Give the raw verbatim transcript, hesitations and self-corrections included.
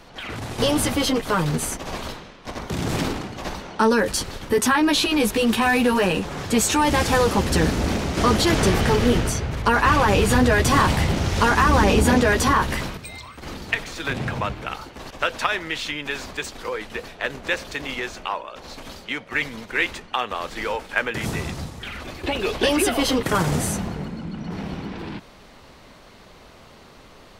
Insufficient funds. Alert. The time machine is being carried away. Destroy that helicopter. Objective complete. Our ally is under attack. Our ally is under attack. Excellent, Commander. The time machine is destroyed and destiny is ours. You bring great honor to your family days. Insufficient funds.